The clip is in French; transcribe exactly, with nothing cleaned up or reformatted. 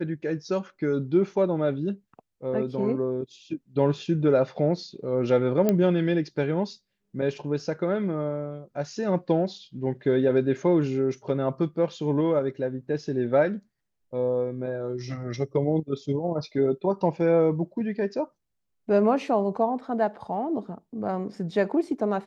fait du kitesurf que deux fois dans ma vie, euh, dans Ok. le, su- dans le sud de la France. Euh, j'avais vraiment bien aimé l'expérience, mais je trouvais ça quand même euh, assez intense. Donc, euh, il y avait des fois où je, je prenais un peu peur sur l'eau avec la vitesse et les vagues. Euh, mais euh, je, je recommande souvent. Est-ce que toi, t'en fais euh, beaucoup du kitesurf? Ben, moi, je suis encore en train d'apprendre. Ben, c'est déjà cool si tu en as